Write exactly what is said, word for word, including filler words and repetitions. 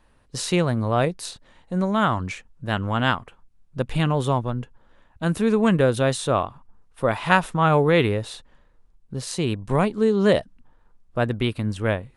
The ceiling lights in the lounge then went out. The panels opened, and through the windows I saw, for a half-mile radius, the sea brightly lit by the beacon's ray.